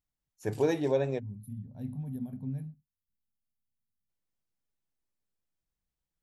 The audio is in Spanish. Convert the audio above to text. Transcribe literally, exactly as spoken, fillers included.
Se puede llevar en el bolsillo. ¿Hay cómo llamar con él?